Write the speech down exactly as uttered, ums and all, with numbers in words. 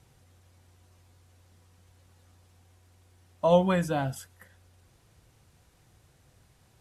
Always ask.